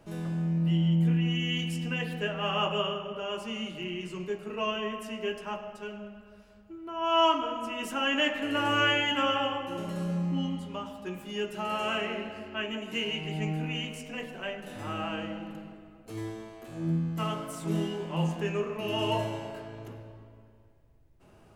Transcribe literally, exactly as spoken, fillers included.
Die Kriegsknechte aber, da sie Jesum gekreuziget hatten, nahmen sie seine Kleider und machten vier Teil, einem jeglichen Kriegsknecht ein Teil. Dazu auf den Rock